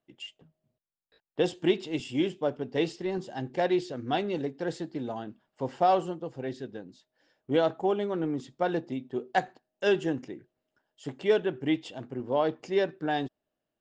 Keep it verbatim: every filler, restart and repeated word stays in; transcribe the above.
This bridge is used by pedestrians and carries a main electricity line for thousands of residents. We are calling on the municipality to act urgently, secure the bridge and provide clear plans